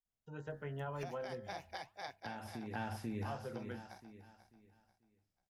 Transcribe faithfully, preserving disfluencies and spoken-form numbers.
se desempeñaba igual de bien. Así es, así es, así es, así es, así es.